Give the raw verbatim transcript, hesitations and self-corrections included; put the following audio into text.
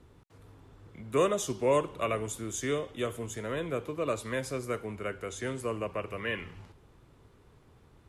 Dóna suport a la constitució i al funcionament de totes les meses de contractacions del Departament.